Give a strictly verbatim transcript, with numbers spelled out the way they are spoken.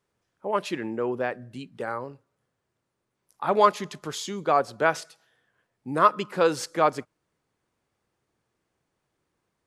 I want you to know that deep down. I want you to pursue God's best, not because God's